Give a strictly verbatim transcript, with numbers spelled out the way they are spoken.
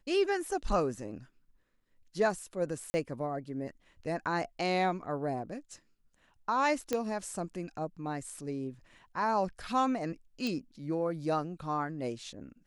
Even supposing, just for the sake of argument, that I am a rabbit, I still have something up my sleeve. I'll come and eat your young carnation.